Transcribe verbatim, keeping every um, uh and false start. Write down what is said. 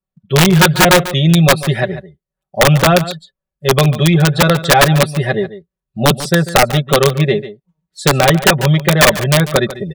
ଦୁଇ ହଜାର ତିନି ମସିହାରେ ଅନ୍ଦାଜ ଏବଂ ଦୁଇ ହଜାର ଚାରି ମସିହାରେ ମୁଝସେ ଶାଦି କରୋଗିରେ ସେ ନାୟିକା ଭୂମିକାରେ ଅଭିନୟ କରିଥିଲେ।